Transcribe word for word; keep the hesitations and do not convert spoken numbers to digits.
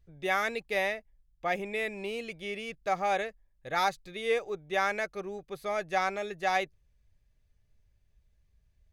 उद्यानकेँ पहिने नीलगिरी तहर राष्ट्रीय उद्यानक रूपसँ जानल जाइत।